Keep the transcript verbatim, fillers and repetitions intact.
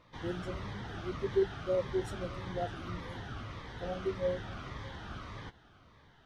Benjamin repeated the question again, but in a commanding way.